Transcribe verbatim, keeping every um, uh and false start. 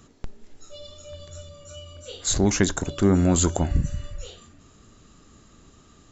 слушать крутую музыку